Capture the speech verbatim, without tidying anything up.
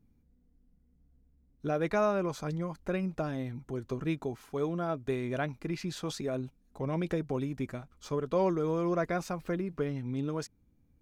La década de los años treinta en Puerto Rico fue una de gran crisis social, económica y política, sobre todo luego del huracán San Felipe en mil novecientos